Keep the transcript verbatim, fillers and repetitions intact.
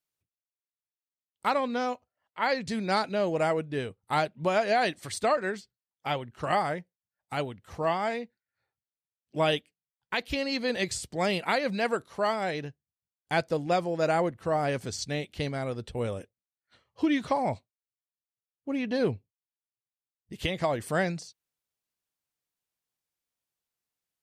I don't know. I do not know what I would do. I, but I, for starters, I would cry. I would cry. Like, I can't even explain. I have never cried at the level that I would cry if a snake came out of the toilet. Who do you call? What do you do? You can't call your friends.